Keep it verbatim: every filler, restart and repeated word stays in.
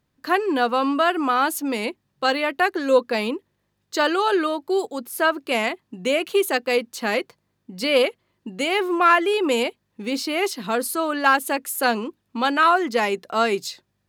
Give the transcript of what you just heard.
एखन नवम्बर मासमे पर्यटकलोकनि चलो लोकू उत्सवकेँ देखि सकैत छथि जे देवमालीमे विशेष हर्षोल्लासक सङ्ग मनाओल जाइत अछि।